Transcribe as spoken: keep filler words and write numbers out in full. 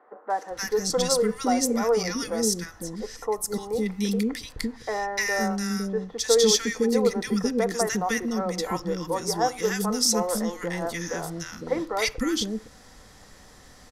that has that just, has been released by the L A West. It's called Unique Peak. And uh, just to show you what you can do with it, because the bed might not be terribly obvious. Well, you have the subfloor and you have the paintbrush.